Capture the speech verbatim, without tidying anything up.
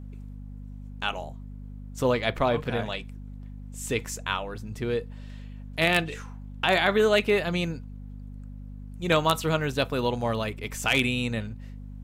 at all. So like I probably okay. put in like six hours into it, and I, I really like it. I mean, you know, Monster Hunter is definitely a little more like exciting, and